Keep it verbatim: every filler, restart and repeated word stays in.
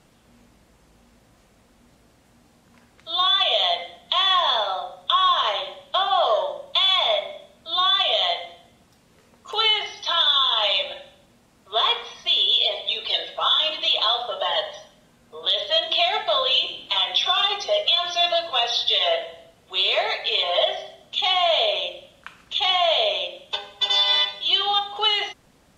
Lion. L I O N. Lion. Quiz time. Let's see if you can find the alphabet. Listen carefully and try to answer the question. Where is K? K. You are quiz.